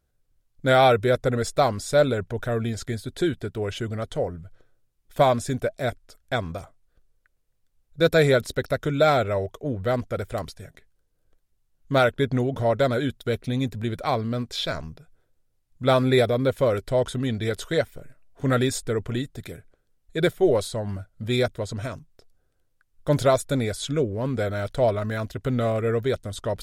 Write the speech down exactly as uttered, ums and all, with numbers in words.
När jag arbetade med stamceller på Karolinska institutet år tjugohundratolv fanns inte ett enda. Detta är helt spektakulära och oväntade framsteg. Märkligt nog har denna utveckling inte blivit allmänt känd. Bland ledande företags- och myndighetschefer, journalister och politiker är det få som vet vad som hänt. Kontrasten är slående när jag talar med entreprenörer och vetenskapsmän